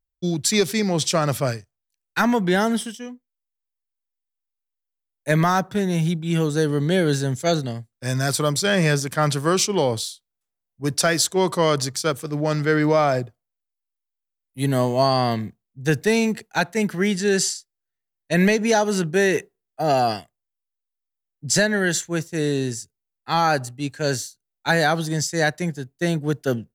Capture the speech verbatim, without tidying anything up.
Teofimo's trying to fight? I'm gonna be honest with you. In my opinion, he beat Jose Ramirez in Fresno. And that's what I'm saying. He has the controversial loss with tight scorecards, except for the one very wide. You know, um, the thing, I think Regis, and maybe I was a bit uh, generous with his odds because I, I was going to say, I think the thing with the